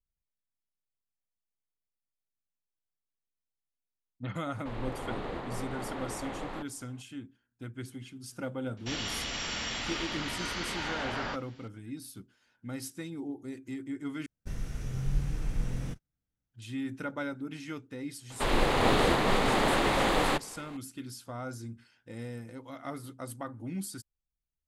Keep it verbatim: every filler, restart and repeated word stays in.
Boto fé. Isso aí deve ser bastante interessante ter a perspectiva dos trabalhadores. Que, eu eu não sei se você já, já parou para ver isso, mas tem o, eu, eu, eu vejo de trabalhadores de hotéis descontando os, os, os insanos que eles fazem, é, as, as bagunças.